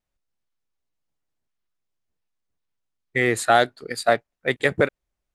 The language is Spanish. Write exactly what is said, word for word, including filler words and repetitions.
Exacto, exacto. Hay que esperar.